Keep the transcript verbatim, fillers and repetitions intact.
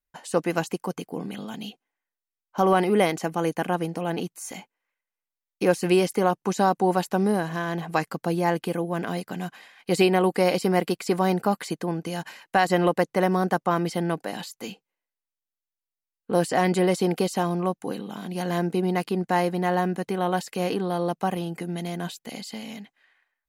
sopivasti kotikulmillani. Haluan yleensä valita ravintolan itse. Jos viestilappu saapuu vasta myöhään, vaikkapa jälkiruuan aikana, ja siinä lukee esimerkiksi vain kaksi tuntia, pääsen lopettelemaan tapaamisen nopeasti. Los Angelesin kesä on lopuillaan, ja lämpiminäkin päivinä lämpötila laskee illalla pariinkymmeneen asteeseen.